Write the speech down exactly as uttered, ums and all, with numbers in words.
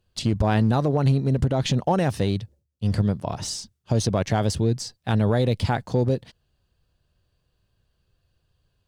to you by another One Heat Minute production on our feed, Increment Vice, hosted by Travis Woods, our narrator, Kat Corbett,